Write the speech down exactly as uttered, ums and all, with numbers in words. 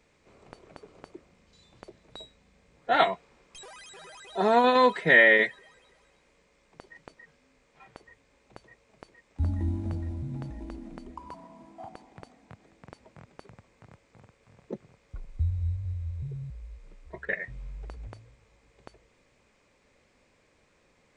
Oh. Okay. Okay.